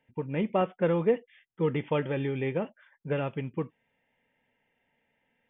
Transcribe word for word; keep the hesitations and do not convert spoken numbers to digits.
Input नहीं पास करोगे तो डिफॉल्ट वैल्यू लेगा। अगर आप इनपुट